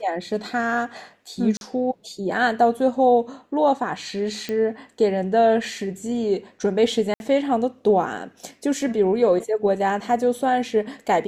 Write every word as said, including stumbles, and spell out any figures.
点是他提出提案到最后落法实施，给人的实际准备时间非常的短。就是比如有一些国家，它就算是改变